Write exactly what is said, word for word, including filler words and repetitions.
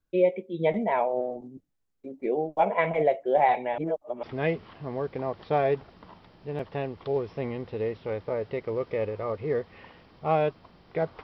cái, cái chi nhánh nào kiểu quán ăn hay là cửa hàng nào? Tonight I'm working outside. Didn't have time to pull this thing in today, so I thought I'd take a look at it out here. Uh, got